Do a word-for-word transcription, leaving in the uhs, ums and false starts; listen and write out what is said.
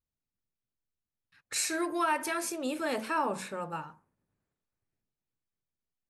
吃过啊，江西米粉也太好吃了吧！